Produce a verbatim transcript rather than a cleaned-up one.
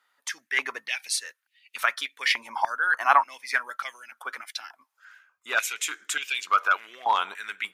too big of a deficit if I keep pushing him harder, and I don't know if he's going to recover in a quick enough time. Yeah, so two two things about that. One, in the be-